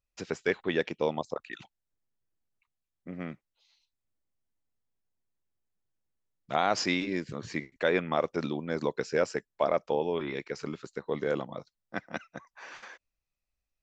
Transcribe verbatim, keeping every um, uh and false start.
ese festejo y aquí todo más tranquilo. Ujú. Ah, sí, so- si cae en martes, lunes, lo que sea, se para todo y hay que hacerle festejo el Día de la Madre.